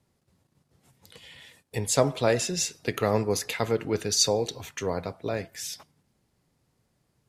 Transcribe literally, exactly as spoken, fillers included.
In some places, the ground was covered with the salt of dried-up lakes.